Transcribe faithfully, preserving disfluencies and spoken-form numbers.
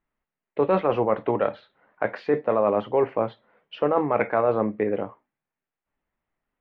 Totes les obertures, excepte la de les golfes, són emmarcades amb pedra.